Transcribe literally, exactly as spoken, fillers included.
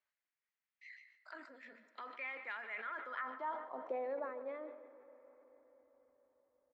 Ô kê, trời ơi, bạn nói là tui ăn chớ. Ô kê, bye bye nhá.